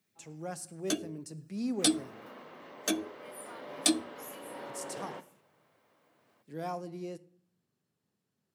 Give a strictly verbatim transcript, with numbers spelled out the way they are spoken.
to rest with him and to be with him. It's tough. The reality is,